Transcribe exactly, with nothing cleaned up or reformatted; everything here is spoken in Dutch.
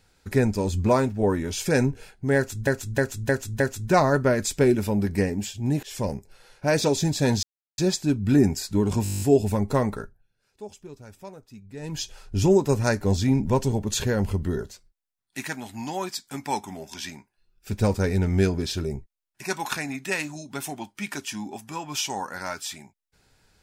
bekend als Blind Warriors fan, merkt Bert, Bert, Bert, Bert daar bij het spelen van de games niks van. Hij is al sinds zijn zesde blind door de gevolgen van kanker. Toch speelt hij fanatiek games zonder dat hij kan zien wat er op het scherm gebeurt. Ik heb nog nooit een Pokémon gezien, vertelt hij in een mailwisseling. Ik heb ook geen idee hoe bijvoorbeeld Pikachu of Bulbasaur eruit zien.